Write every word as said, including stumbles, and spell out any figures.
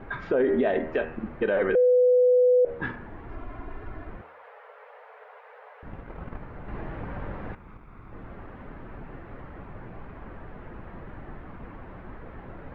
So yeah, just get over it.